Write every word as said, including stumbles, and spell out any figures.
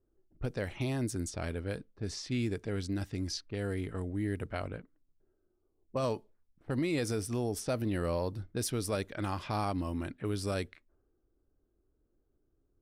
put their hands inside of it to see that there was nothing scary or weird about it. Well, for me as a little seven-year-old, this was like an aha moment. It was like,